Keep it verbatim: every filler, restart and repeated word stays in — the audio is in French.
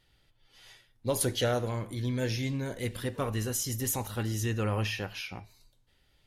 Dans ce cadre, il imagine et prépare des assises décentralisées de la recherche.